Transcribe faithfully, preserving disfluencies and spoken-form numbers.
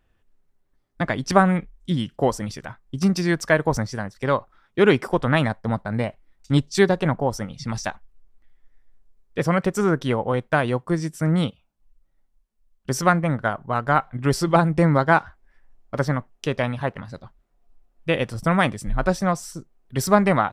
なんか一番いいコースにしてた。一日中使えるコースにしてたんですけど、夜行くことないなって思ったんで、日中だけのコースにしました。で、その手続きを終えた翌日に、留守番電話が、留守番電話が私の携帯に入ってましたと。で、えっと、その前にですね、私の留守番電話